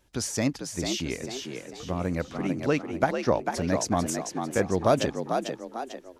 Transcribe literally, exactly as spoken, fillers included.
percent this year, providing a pretty bleak backdrop to next month's federal budget.